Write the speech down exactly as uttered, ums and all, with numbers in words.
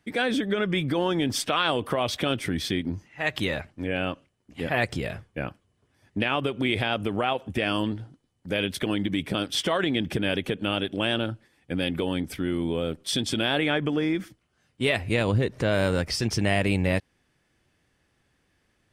You guys are going to be going in style cross country, Seton. Heck yeah. Yeah. yeah. Heck yeah. Yeah. Now that we have the route down, that it's going to be con- starting in Connecticut, not Atlanta, and then going through uh, Cincinnati, I believe. Yeah, yeah. We'll hit uh, like Cincinnati next.